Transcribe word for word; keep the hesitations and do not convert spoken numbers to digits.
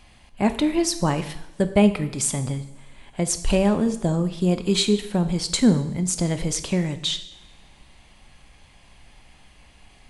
After his wife, the banker, descended, as pale as though he had issued from his tomb instead of his carriage.